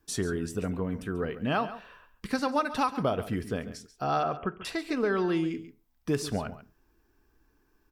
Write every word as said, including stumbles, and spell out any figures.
series that I'm going through right now, because I want to talk about a few things, uh, particularly this one.